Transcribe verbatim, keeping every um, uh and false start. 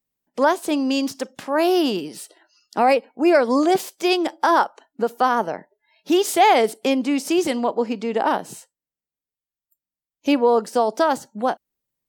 Blessing means to praise. All right. We are lifting up the Father. He says in due season, what will he do to us? He will exalt us. What?